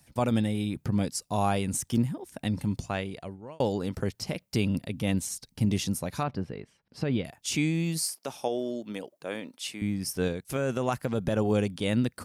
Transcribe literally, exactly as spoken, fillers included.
Vitamin E promotes eye and skin health and can play a role in protecting against conditions like heart disease. So yeah, choose the whole milk. Don't choose the, for the lack of a better word again, the